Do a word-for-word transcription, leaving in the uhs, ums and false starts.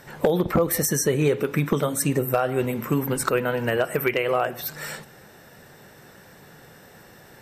All the processes are here, but people don't see the value and the improvements going on in their everyday lives.